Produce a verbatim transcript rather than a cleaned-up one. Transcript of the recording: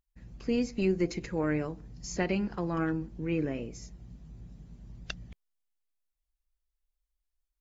Please view the tutorial, Setting Alarm Relays.